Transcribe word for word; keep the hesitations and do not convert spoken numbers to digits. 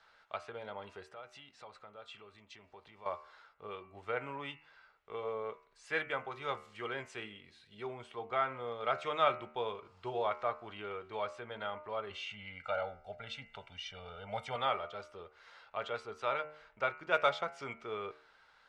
asemenea manifestații, s-au scandat și lozinci împotriva uh, guvernului. Uh, Serbia împotriva violenței e un slogan uh, rațional după două atacuri uh, de o asemenea amploare și care au copleșit totuși uh, emoțional această, această țară, dar cât de atașați sunt uh,